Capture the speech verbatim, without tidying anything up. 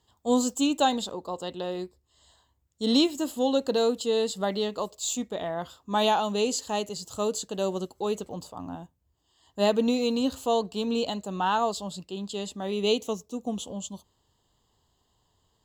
Onze tea time is ook altijd leuk. Je liefdevolle cadeautjes waardeer ik altijd super erg. Maar jouw aanwezigheid is het grootste cadeau wat ik ooit heb ontvangen. We hebben nu in ieder geval Gimli en Tamara als onze kindjes. Maar wie weet wat de toekomst ons nog...